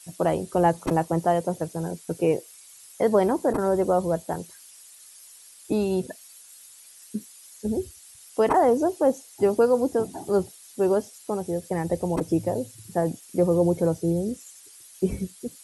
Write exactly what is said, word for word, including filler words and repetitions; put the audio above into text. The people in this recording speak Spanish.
por ahí con la, con la cuenta de otras personas, porque es bueno, pero no lo llego a jugar tanto. Y ujú, fuera de eso, pues yo juego muchos los juegos conocidos generalmente como chicas, o sea, yo juego mucho los Sims.